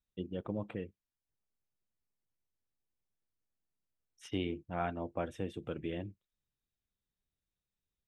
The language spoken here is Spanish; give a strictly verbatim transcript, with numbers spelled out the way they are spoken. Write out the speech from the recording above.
Y ya como que, sí, ah, no, parce, súper bien.